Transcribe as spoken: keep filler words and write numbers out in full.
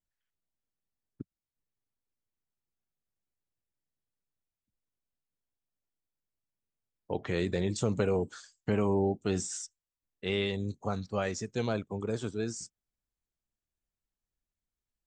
Ok, Denilson, pero, pero pues en cuanto a ese tema del Congreso, eso es